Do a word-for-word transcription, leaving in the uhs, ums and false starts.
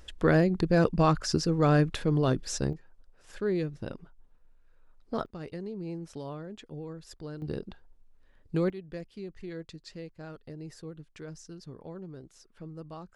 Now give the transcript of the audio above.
bragged about boxes arrived from Leipzig, three of them. Not by any means large or splendid, nor did Becky appear to take out any sort of dresses or ornaments from the box